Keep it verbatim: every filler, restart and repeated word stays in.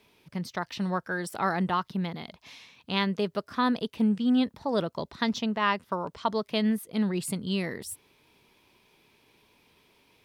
Construction workers are undocumented, and they've become a convenient political punching bag for Republicans in recent years.